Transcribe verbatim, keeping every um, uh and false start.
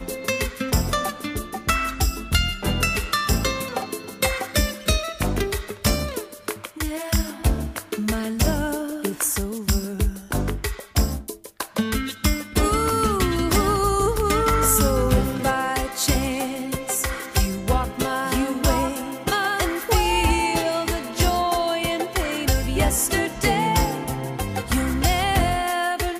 Yesterday, you'll never